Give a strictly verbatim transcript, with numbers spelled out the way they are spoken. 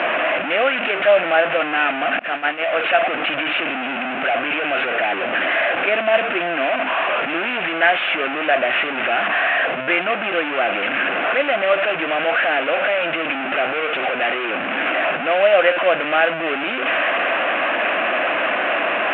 Ne oike taon mar dho nam kama ne ochako tije chiegni higni prabiriyo mosekalo. Ker mar pinyno Luiz Inacio Lula da Silva be nobiro ywage. Pele ne otho juma mokalo ka en jahigni praboro to kod ariyo. Noweyo rekod mar goli